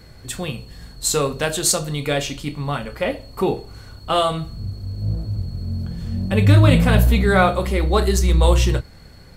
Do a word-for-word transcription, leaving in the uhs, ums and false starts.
between. So that's just something you guys should keep in mind, okay? Cool. Um, and a good way to kind of figure out, okay, what is the emotion